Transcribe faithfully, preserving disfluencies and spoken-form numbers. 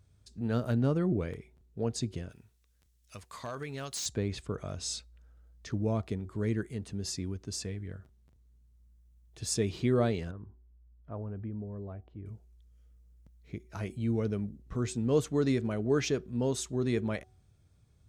No, another way, once again, of carving out space for us to walk in greater intimacy with the Savior. To say, here I am. I want to be more like you. He, I, you are the person most worthy of my worship, most worthy of my